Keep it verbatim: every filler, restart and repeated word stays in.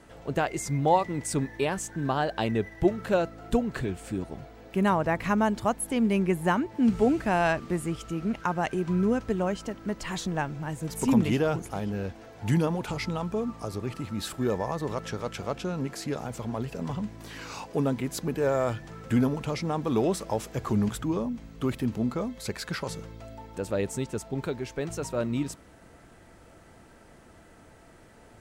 Und da ist morgen zum ersten Mal eine Bunker-Dunkelführung. Genau, da kann man trotzdem den gesamten Bunker besichtigen, aber eben nur beleuchtet mit Taschenlampen. Also Jetzt bekommt jeder gruselig. eine Dynamo-Taschenlampe, also richtig wie es früher war, so ratsche, ratsche, ratsche, nix hier, einfach mal Licht anmachen. Und dann geht's mit der Dynamo-Taschenlampe los auf Erkundungstour durch den Bunker, sechs Geschosse. Das war jetzt nicht das Bunkergespenst, das war Nils